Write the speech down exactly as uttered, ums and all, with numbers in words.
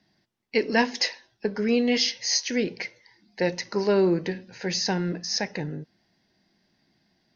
It left a greenish streak that glowed for some seconds.